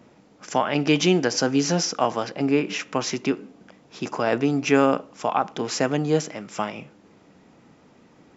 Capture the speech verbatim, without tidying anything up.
for engaging the services of a underage prostitute he could have been jailed for up to seven years and fined